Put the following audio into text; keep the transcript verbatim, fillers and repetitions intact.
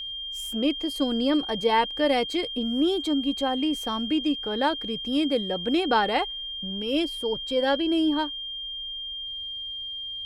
Smithsonian अजैबघरै च इन्नी चंगी चाल्ली सांभी दी कलाकृतियें दे लब्भने बारै में सोचे दा बी नेईं हा।